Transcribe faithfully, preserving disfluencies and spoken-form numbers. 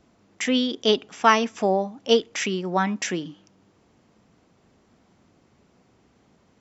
three eight five four eight three one three